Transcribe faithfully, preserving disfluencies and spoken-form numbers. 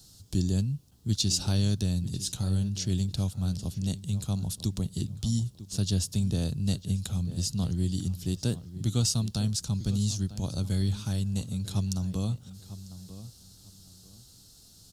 billion, which is higher than its current trailing twelve months of net income of two point eight billion, suggesting that net income is not really inflated, because sometimes companies report a very high net income number